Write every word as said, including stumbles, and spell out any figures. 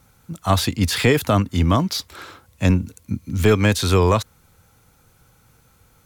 als je iets geeft aan iemand en veel mensen zullen last